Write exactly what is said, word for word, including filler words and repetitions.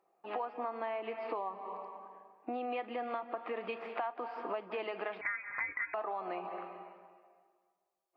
Познанное лицо. Немедленно подтвердить статус в отделе гражданской обороны.